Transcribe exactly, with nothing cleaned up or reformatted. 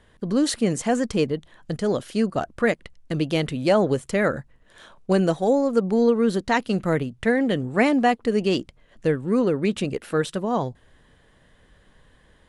The Blueskins hesitated until a few got pricked and began to yell with terror, when the whole of the Boolooroo's attacking party turned and ran back to the gate, their ruler reaching it first of all.